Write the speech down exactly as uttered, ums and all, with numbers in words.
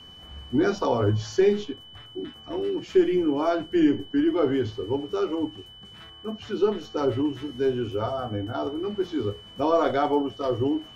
Nessa hora, a gente sente um, um cheirinho no ar de perigo, perigo à vista, vamos estar juntos. Não precisamos estar juntos desde já, nem nada, não precisa. Na hora H, vamos estar juntos.